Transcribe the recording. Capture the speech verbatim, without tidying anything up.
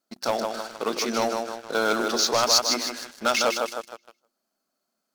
tą rodziną Lutosławskich. Nasza